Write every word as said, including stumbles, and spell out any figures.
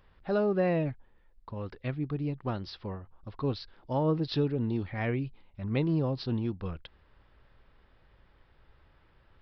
"Hello there!" called everybody at once, for, of course, all the children knew Harry, and many also knew Bert.